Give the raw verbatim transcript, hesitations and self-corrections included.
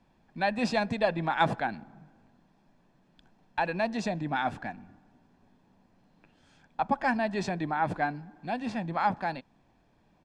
Najis yang tidak dimaafkan. Ada najis yang dimaafkan. Apakah najis yang dimaafkan? Najis yang dimaafkan